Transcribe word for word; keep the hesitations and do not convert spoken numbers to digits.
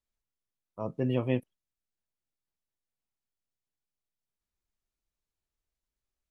Da bin ich auf jeden